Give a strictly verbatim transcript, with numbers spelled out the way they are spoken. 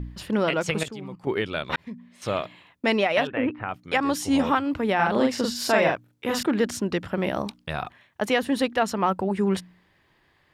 finde ud af at logge på Zoom. Jeg tænker, de må kunne et eller andet. Så men ja, jeg, jeg, jeg må sige hånden på hjertet, ikke? Så, så jeg, jeg er sgu lidt sådan deprimeret. Ja. Altså, jeg synes ikke, der er så meget god jule.